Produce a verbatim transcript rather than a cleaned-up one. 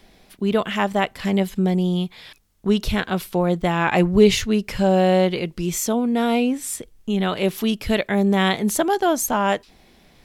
We don't have that kind of money. We can't afford that. I wish we could. It'd be so nice, you know, if we could earn that. And some of those thoughts